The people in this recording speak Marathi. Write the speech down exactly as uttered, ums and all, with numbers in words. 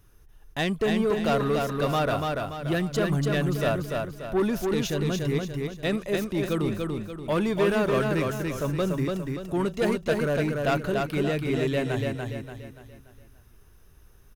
अँटोनियो कार्लोस कमारा यांच्या म्हणण्यानुसार पोलीस स्टेशनमध्ये एम एफ टी कडून ऑलिव्हेरा रॉड्रिग्ज संबंधित कोणत्याही तक्रारी दाखल केल्या गेलेल्या नाहीत.